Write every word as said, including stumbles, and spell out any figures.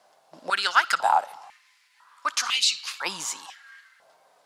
What do you like about it? What drives you crazy?